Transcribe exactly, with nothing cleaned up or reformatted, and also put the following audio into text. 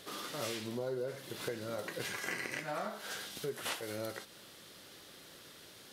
Nou, bij mij werkt. Ik heb geen haak. Geen haak? Ik heb geen haak.